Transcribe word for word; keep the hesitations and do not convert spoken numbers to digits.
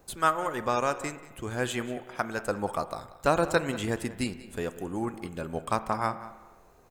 اسمعوا عبارات تهاجم حملة المقاطعة. تارة من جهة الدين فيقولون إن المقاطعة